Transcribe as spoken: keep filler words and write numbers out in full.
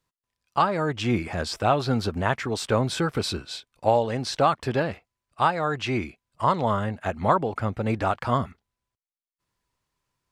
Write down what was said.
I R G has thousands of natural stone surfaces, all in stock today. I R G, online at marble company dot com.